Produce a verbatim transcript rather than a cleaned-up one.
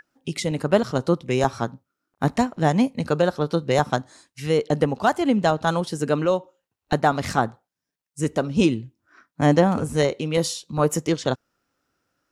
היא כשנקבל החלטות ביחד. אתה ואני נקבל החלטות ביחד. והדמוקרטיה לימדה אותנו שזה גם לא אדם אחד. זה תמהיל. זה אם יש מועצת עיר של